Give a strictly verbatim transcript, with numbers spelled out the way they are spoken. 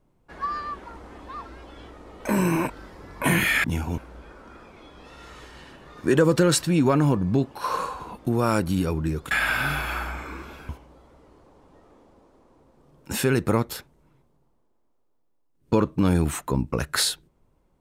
Vydavatelství One Hot Book uvádí audio. Philip Roth, Portnoyův komplex.